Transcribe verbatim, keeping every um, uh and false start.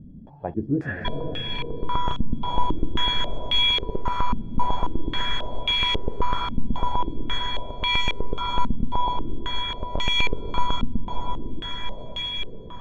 Like just listen.